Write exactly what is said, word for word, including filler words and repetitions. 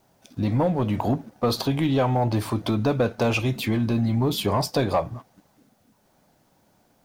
Les membres du groupe postent régulièrement des photos d'abattage rituel d'animaux sur Instagram.